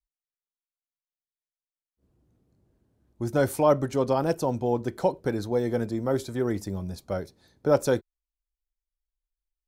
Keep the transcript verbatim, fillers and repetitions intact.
With no flybridge or dinette on board, the cockpit is where you're going to do most of your eating on this boat, but that's okay.